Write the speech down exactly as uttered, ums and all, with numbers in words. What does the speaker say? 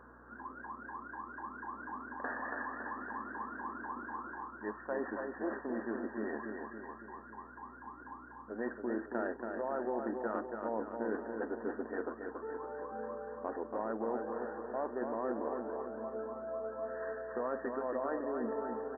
Your faith is awfully good here. The next word says, thy will be done on earth as it is in heaven. Until thy will, I've done my will. So I said, God, I need